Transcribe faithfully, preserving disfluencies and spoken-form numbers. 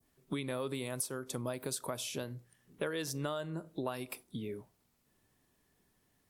We know the answer to Micah's question. There is none like you.